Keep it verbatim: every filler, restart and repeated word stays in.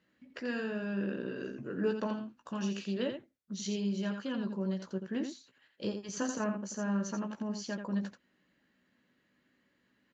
Que le temps, quand j'écrivais, j'ai j'ai appris à me connaître plus et ça ça ça ça m'apprend aussi à connaître